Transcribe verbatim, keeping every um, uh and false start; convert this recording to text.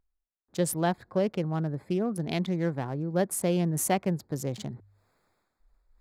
Just left click in one of the fields and enter your value, let's say in the seconds position.